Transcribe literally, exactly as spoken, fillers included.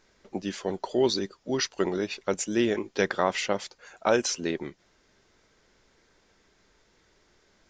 die von Krosigk ursprünglich als Lehen der Grafschaft Alsleben.